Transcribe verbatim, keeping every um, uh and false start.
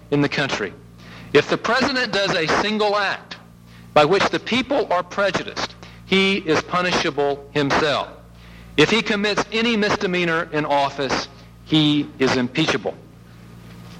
in the country. If the president does a single act by which the people are prejudiced, he is punishable himself. If he commits any misdemeanor in office, he is impeachable.